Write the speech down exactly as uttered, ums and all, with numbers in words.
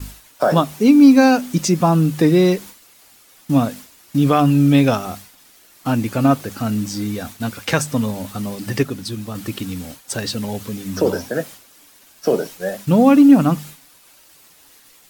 はい、まあ、エミが一番手で、まあ、二番目がアンリかなって感じやん。なんかキャストの、あの、出てくる順番的にも、最初のオープニングの。そうですね。そうですね。の割にはなんか、